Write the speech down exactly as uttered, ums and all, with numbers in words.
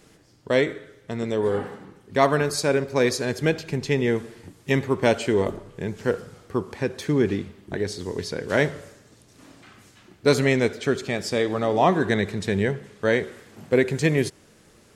right? And then there were governance set in place, and it's meant to continue in perpetua, in per- perpetuity, I guess is what we say, right? Doesn't mean that the church can't say we're no longer going to continue, right? But it continues